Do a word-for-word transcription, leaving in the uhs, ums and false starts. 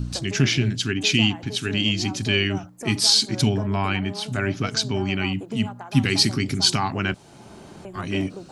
It's nutrition. It's really cheap. It's really easy to do. It's it's all online. It's very flexible. You know, you you, you basically can start whenever. Right here.